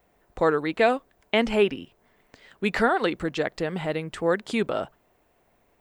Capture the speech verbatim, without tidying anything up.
Puerto Rico, and Haiti. We currently project him heading toward Cuba.